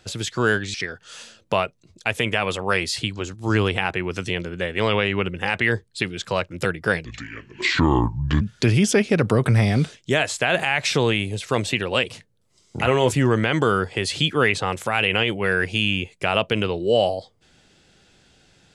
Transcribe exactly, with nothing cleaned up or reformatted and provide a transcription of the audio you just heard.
of his career this year. But I think that was a race he was really happy with at the end of the day. The only way he would have been happier is if he was collecting thirty grand. Sure. Did, did he say he had a broken hand? Yes, that actually is from Cedar Lake. Right. I don't know if you remember his heat race on Friday night where he got up into the wall